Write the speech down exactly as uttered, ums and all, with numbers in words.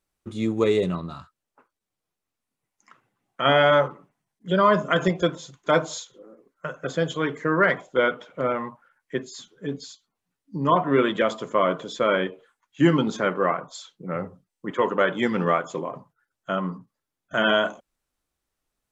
do you weigh in on that? Uh, you know, I, I think that's that's essentially correct. That um, it's it's not really justified to say humans have rights. You know, we talk about human rights a lot, um, uh,